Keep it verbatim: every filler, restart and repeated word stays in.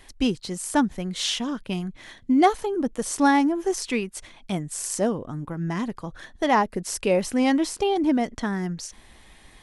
Speech is something shocking, nothing but the slang of the streets, and so ungrammatical that I could scarcely understand him at times.